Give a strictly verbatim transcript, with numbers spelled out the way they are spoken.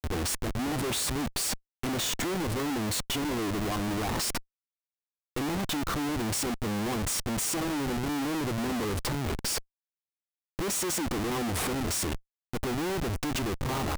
place that never sleeps, and a stream of earnings generated while you rest. Imagine creating something once and selling it an unlimited number of times. This isn't the realm of fantasy, but the world of digital products.